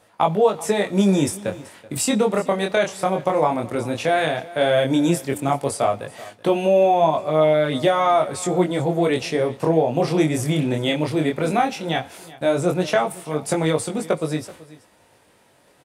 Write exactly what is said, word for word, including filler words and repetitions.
або це міністр. І всі добре пам'ятають, що саме парламент призначає е, міністрів на посади. Тому е, я сьогодні, говорячи про можливі звільнення і можливі призначення, е, зазначав, це моя особиста позиція,